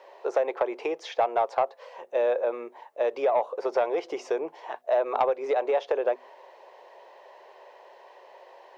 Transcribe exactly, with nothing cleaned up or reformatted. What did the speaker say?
seine Qualitätsstandards hat, äh, äh, die ja auch sozusagen richtig sind, äh, aber die sie an der Stelle dann